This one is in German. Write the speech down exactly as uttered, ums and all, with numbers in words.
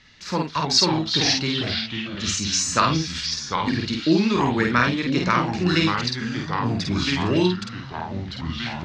von absoluter Stille, die sich sanft über die Unruhe meiner Gedanken legt und mich wohl